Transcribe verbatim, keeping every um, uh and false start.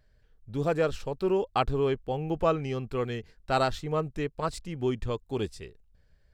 দুহাজার সতেরো আঠারোয় পঙ্গপাল নিয়ন্ত্রণে তারা সীমান্তে পাঁচটি বৈঠক করেছে